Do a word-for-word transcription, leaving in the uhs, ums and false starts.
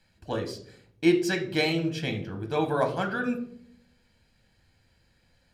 place. It's a game changer with over one hundred